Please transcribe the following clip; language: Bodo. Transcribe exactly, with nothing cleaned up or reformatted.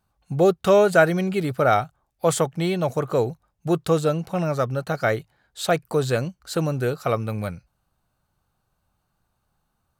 बौद्ध जारिमिनगिरिफोरा अश'कनि नखरखौ बुद्धजों फोनांजाबनो थाखाय शाक्यजों सोमोन्दो खालामदोंमोन।